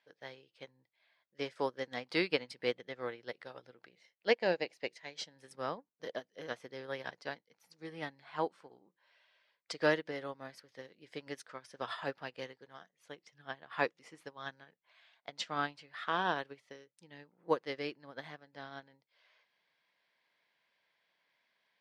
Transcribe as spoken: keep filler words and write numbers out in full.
that they can, therefore, then they do get into bed that they've already let go a little bit. Let go of expectations as well. As I said earlier, don't. It's really unhelpful to go to bed almost with the, your fingers crossed of, I hope I get a good night's sleep tonight. I hope this is the one. And trying too hard with the, you know, what they've eaten, what they haven't done, and